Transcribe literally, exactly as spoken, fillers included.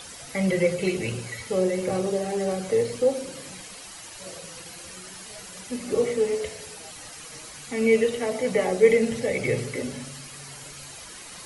and directly weak. So like आप अगर लगाते हो इसको, go for it, and you just have to dab it inside your skin.